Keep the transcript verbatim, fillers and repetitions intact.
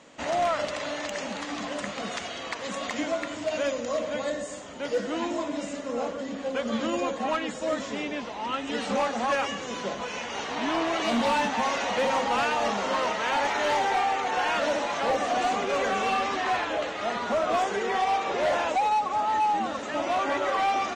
Four. The, the, groove, the groove of twenty fourteen is on your doorstep. You were the one that allowed for radical